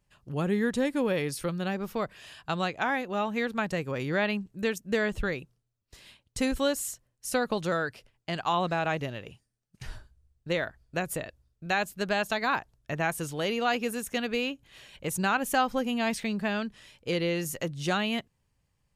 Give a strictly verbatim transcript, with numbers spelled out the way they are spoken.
what are your takeaways from the night before? I'm like, all right, well, here's my takeaway. You ready? There's There are three. Toothless, circle jerk, and all about identity. There. That's it. That's the best I got. And that's as ladylike as it's going to be. It's not a self-licking ice cream cone. It is a giant